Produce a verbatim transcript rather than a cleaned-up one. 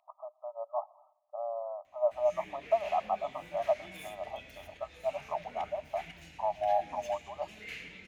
tenernos, eh, poder darnos cuenta de la mala sociedad en la que vive la gente. Al final es como una meta, como, como tú lo